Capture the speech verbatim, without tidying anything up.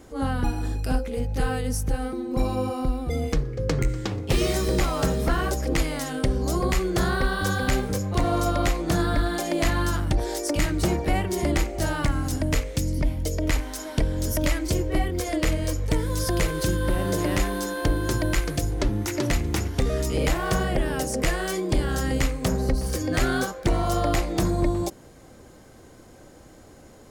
Как летали с тобой. И вновь в окне луна полная. С кем теперь мне летать? С кем теперь мне летать? С кем теперь мне? Я разгоняюсь на